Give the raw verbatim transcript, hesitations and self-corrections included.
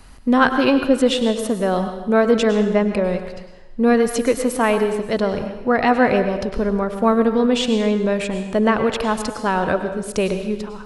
Not the Inquisition of Seville, nor the German Wehmgericht, nor the secret societies of Italy were ever able to put a more formidable machinery in motion than that which cast a cloud over the state of Utah.